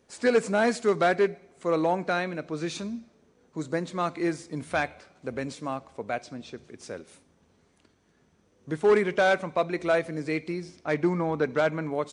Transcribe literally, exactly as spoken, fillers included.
Still, it's nice to have batted for a long time in a position whose benchmark is, in fact, the benchmark for batsmanship itself. Before he retired from public life in his eighties, I do know that Bradman watched